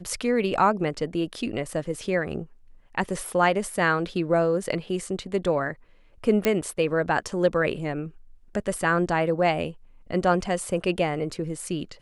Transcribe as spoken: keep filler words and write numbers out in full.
Obscurity augmented the acuteness of his hearing. At the slightest sound he rose and hastened to the door, convinced they were about to liberate him. But the sound died away, and Dantes sank again into his seat.